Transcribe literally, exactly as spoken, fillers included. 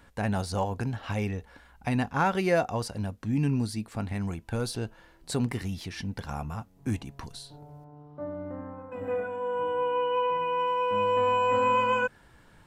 deiner Sorgen heil, eine Arie aus einer Bühnenmusik von Henry Purcell zum griechischen Drama Ödipus.